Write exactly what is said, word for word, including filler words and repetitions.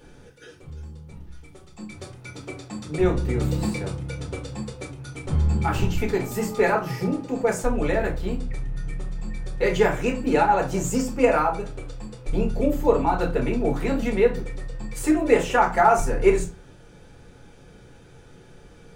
Meu Deus do céu. A gente fica desesperado junto com essa mulher aqui. É de arrepiar, ela desesperada, inconformada também, morrendo de medo. Se não deixar a casa, eles